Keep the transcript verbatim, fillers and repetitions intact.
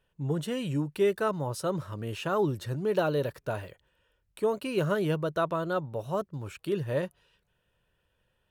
मुझे यू.के. का मौसम हमेशा उलझन में डाले रखता है क्योंकि यहाँ यह बता पाना बहुत मुश्किल है।